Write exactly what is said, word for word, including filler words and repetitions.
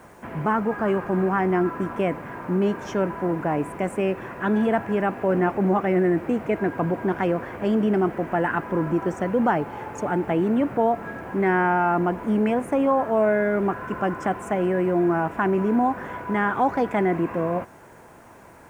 bago kayo kumuha ng ticket, make sure po guys, kasi ang hirap-hirap po na kumuha kayo na ng ticket, nagpabook na kayo, ay hindi naman po pala approve dito sa Dubai. So antayin nyo po na mag-email sa'yo or makipag-chat sa'yo yung uh, family mo na okay ka na dito.